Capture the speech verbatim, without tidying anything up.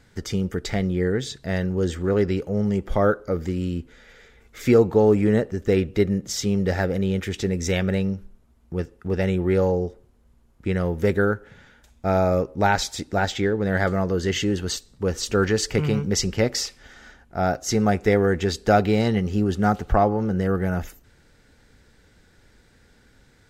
the team for ten years and was really the only part of the field goal unit that they didn't seem to have any interest in examining with, with any real, you know, vigor. Uh, last last year when they were having all those issues with with Sturgis kicking, mm-hmm. missing kicks, uh, it seemed like they were just dug in and he was not the problem and they were going to